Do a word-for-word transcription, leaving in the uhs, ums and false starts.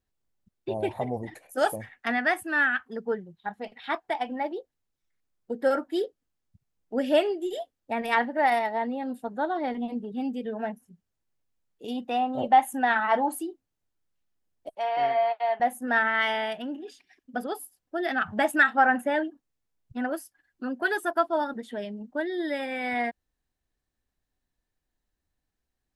اه، حمو بيكا بص، صح. انا بسمع لكله حرفيا، حتى اجنبي وتركي وهندي. يعني على فكره اغانيه المفضله هي الهندي، الهندي الرومانسي. ايه تاني؟ اه. بسمع روسي. مم. آه بسمع آه انجليش. بس بص، كل انا بسمع فرنساوي. يعني بص، من كل ثقافه واخده شويه من كل.